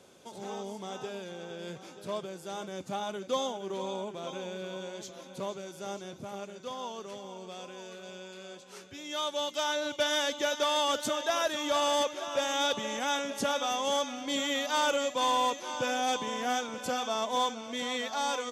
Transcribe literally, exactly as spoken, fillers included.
اومده تا بزنه پردو رو برش، تا بزنه پردو رو برش. بیا و قلب گدا تو دریاب، به ابی انت و امی ارباب، به ابی انت و امی ارباب.